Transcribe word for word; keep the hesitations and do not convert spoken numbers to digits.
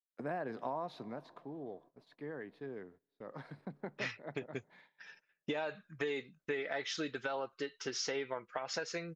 That is awesome. That's cool. That's scary too. So Yeah, they they actually developed it to save on processing